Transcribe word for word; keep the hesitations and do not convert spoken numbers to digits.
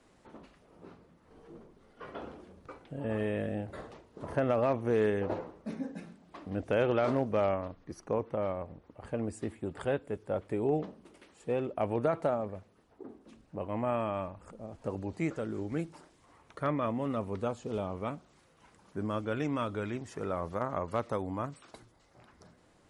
לכן הרב מתאר לנו בפסקאות החל מסעיף י"ח את התיאור של עבודת האהבה. ברמה התרבותית, הלאומית, כמה המון עבודה של אהבה, במעגלים מעגלים של אהבה, אהבת האומה.